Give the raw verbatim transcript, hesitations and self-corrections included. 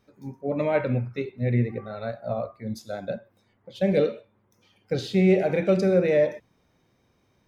പൂർണ്ണമായിട്ട് മുക്തി നേടിയിരിക്കുന്നതാണ് ക്വീൻസ്ലാൻഡ്. പക്ഷെങ്കിൽ കൃഷി അഗ്രികൾച്ചർ ഏരിയ